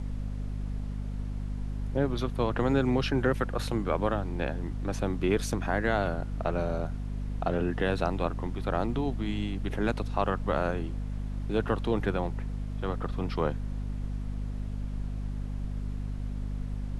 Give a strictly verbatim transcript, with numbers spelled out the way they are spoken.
ايوه بالظبط. هو كمان الموشن جرافيك اصلا بيبقى عباره عن يعني مثلا بيرسم حاجه على على الجهاز عنده، على الكمبيوتر عنده، وبي- بيخليها تتحرك بقى ي- زي كرتون كده، ممكن شبه كرتون شويه.